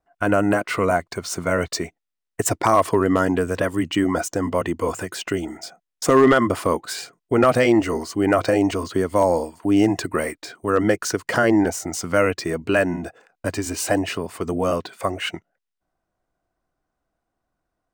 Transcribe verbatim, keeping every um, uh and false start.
an unnatural act of severity. It's a powerful reminder that every Jew must embody both extremes. So remember, folks, we're not angels, we're not angels, we evolve, we integrate. We're a mix of kindness and severity, a blend that is essential for the world to function.